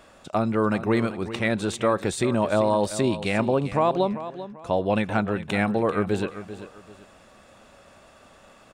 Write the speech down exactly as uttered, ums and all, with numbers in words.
Under an agreement with Kansas Star Casino, L L C. Gambling problem? Call one eight hundred gambler or visit